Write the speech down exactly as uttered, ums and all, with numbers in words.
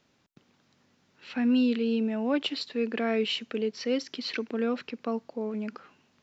фамилия имя отчество играющий полицейский с рублевки полковник